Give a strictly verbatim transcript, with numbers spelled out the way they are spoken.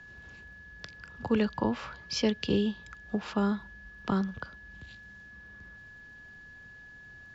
гуляков сергей уфа банк